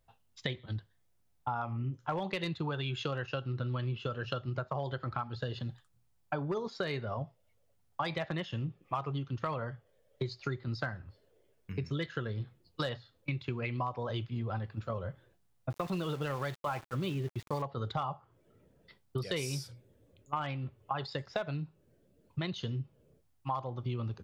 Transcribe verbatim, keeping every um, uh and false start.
statement. Um, I won't get into whether you should or shouldn't and when you should or shouldn't. That's a whole different conversation. I will say, though, by definition, Model U controller is three concerns. Mm-hmm. It's literally split into a model, a view, and a controller. And something that was a bit of a red flag for me is if you scroll up to the top, you'll yes. see line five six seven mention model, the view, and the